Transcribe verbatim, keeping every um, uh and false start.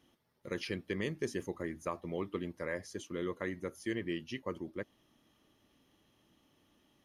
Recentemente si è focalizzato molto l'interesse sulle localizzazioni dei G-quadruplex